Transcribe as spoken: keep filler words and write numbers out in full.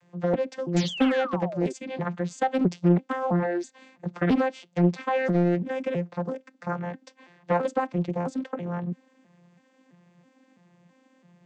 voted to restore the policing after seventeen hours of pretty much entirely negative public comment. That was back in two thousand twenty-one.